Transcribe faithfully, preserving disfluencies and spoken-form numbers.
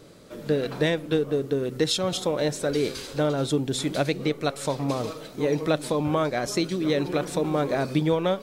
De, de, de, de, d'échanges sont installés dans la zone de sud avec des plateformes mangue. Il y a une plateforme mangue à Sédhiou, il y a une plateforme mangue à Bignona.